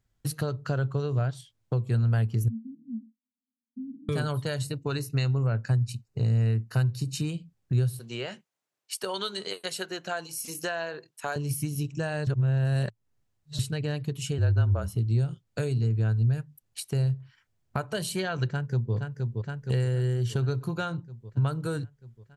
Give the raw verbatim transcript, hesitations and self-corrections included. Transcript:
Polis ka- karakolu var Tokyo'nun merkezinde. Bir tane Evet. orta yaşlı polis memur var. Kanchi, e, Kankichi Ryosu diye. İşte onun yaşadığı talihsizler, talihsizlikler, e, başına gelen kötü şeylerden bahsediyor. Öyle bir anime. İşte hatta şey aldı kanka bu. Kanka bu. Kanka bu. E, Shogakukan manga